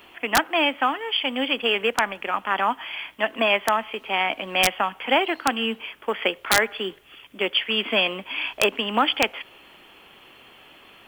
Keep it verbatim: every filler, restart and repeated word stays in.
Notre maison, là, chez nous, j'ai été élevée par mes grands-parents. Notre maison, c'était une maison très reconnue pour ses parties de cuisine. Et puis moi, j'étais